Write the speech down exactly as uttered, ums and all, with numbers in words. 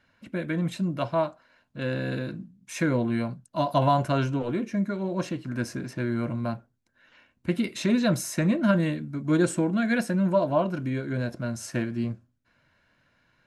Be benim için daha, eee, şey oluyor, a avantajlı oluyor. Çünkü o o şekilde se seviyorum ben. Peki, şey diyeceğim, senin, hani, bö böyle sorduğuna göre senin va vardır bir yö yönetmen sevdiğin.